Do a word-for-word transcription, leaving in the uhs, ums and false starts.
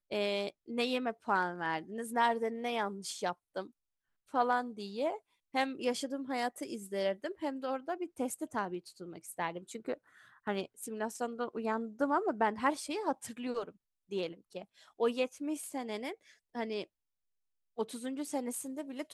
e, neyime puan verdiniz, nerede ne yanlış yaptım falan diye hem yaşadığım hayatı izlerdim hem de orada bir teste tabi tutulmak isterdim. Çünkü hani simülasyonda uyandım ama ben her şeyi hatırlıyorum diyelim ki. O yetmiş senenin hani otuzuncu senesinde bile